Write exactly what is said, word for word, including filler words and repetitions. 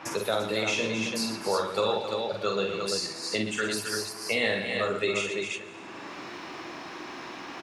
the foundations for adult abilities, interests, and motivation.